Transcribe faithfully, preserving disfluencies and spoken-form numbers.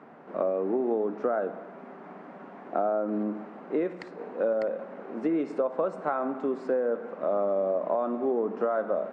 uh, Google Drive. Um, if uh, this is the first time to save uh, on Google Drive,